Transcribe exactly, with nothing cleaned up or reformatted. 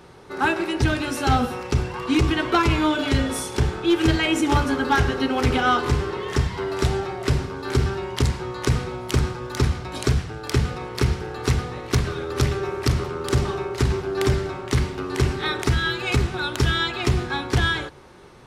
I hope you've enjoyed yourself. You've been a banging audience, even the lazy ones at the back that didn't want to get up.